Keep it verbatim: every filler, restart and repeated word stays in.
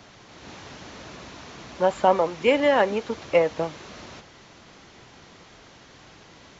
На самом деле они тут это